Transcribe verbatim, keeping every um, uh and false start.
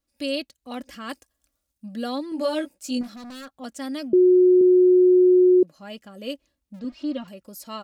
पेट अर्थात् ब्लमबर्ग चिह्नमा अचानक भएकाले दुखिरहेको छ।